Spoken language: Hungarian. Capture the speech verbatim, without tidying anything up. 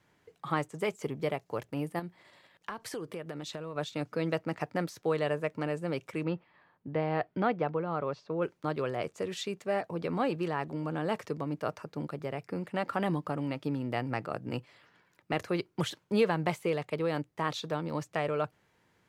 Ha ezt az egyszerűbb gyerekkort nézem, abszolút érdemes elolvasni a könyvet, meg hát nem spoilerezek, mert ez nem egy krimi, de nagyjából arról szól, nagyon leegyszerűsítve, hogy a mai világunkban a legtöbb, amit adhatunk a gyerekünknek, ha nem akarunk neki mindent megadni. Mert hogy most nyilván beszélek egy olyan társadalmi osztályról,